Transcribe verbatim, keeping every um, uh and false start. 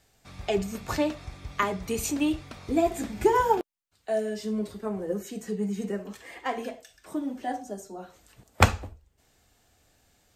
Êtes-vous prêts à dessiner? Let's go! euh, Je ne montre pas mon outfit, bien évidemment. Allez, prenons place, on s'assoit.